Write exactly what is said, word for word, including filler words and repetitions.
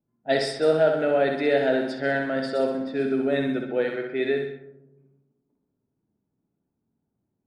I still have no idea how to turn myself into the wind, the boy repeated.